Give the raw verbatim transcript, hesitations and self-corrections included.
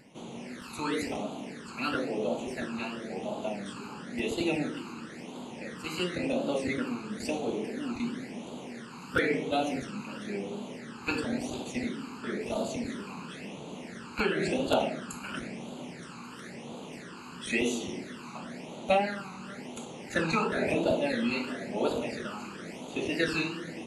做一场什么样的活动，去看什么样的活动，当然也是一个目的。对，这些等等都是一个嗯生活有一个目的，会拉近什么感觉，更充实，心里会有比较幸福的感觉，个人成长、学习，当然成就感跟短暂愉悦感，我为什么会知道？其实就是